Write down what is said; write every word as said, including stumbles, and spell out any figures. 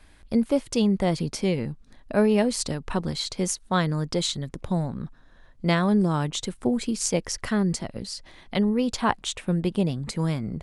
In fifteen thirty-two, Ariosto published his final edition of the poem, now enlarged to forty-six cantos and retouched from beginning to end.